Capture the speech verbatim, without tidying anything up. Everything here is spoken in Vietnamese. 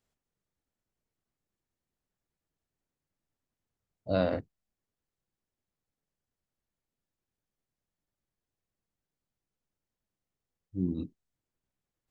Ờ, ừ.